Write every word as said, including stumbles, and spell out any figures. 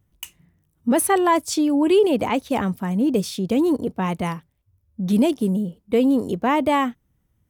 Masallaci wuri ne da ake amfani da shi don yin ibada. Gine-gine don yin ibada